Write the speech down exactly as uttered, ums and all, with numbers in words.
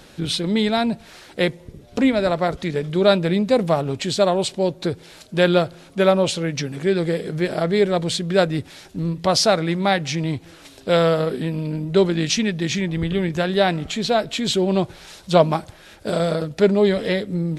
Milan, e prima della partita e durante l'intervallo ci sarà lo spot del, della nostra regione. Credo che avere la possibilità di mh, passare le immagini eh, in, dove decine e decine di milioni di italiani ci, sa, ci sono, insomma, eh, per noi è mh,